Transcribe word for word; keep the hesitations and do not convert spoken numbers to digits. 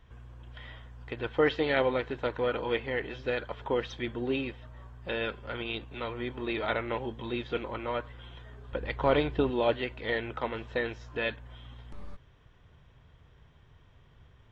Okay, the first thing I would like to talk about over here is that, of course, we believe, uh, I mean, not we believe, I don't know who believes or not, but according to logic and common sense, that